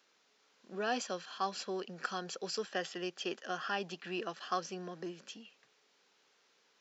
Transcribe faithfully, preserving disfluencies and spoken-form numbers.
rise of household incomes also facilitate a high degree of housing mobility